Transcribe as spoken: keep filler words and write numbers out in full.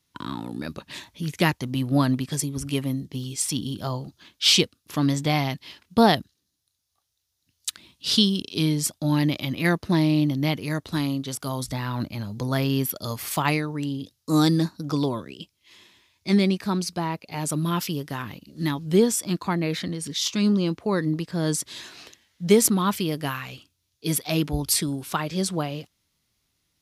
I don't remember. He's got to be one because he was given the C E O ship from his dad. But he is on an airplane, and that airplane just goes down in a blaze of fiery unglory. And then he comes back as a mafia guy. Now, this incarnation is extremely important because this mafia guy is able to fight his way